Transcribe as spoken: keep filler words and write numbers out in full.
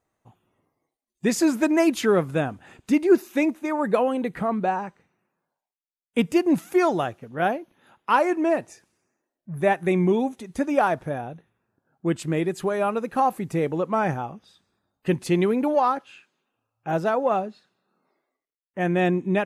This is the nature of them. Did you think they were going to come back? It didn't feel like it, right? I admit that they moved to the iPad, which made its way onto the coffee table at my house, continuing to watch, as I was, and then Netflix